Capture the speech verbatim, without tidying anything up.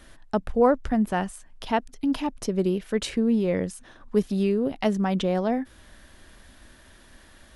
a poor princess kept in captivity for two years with you as my jailer?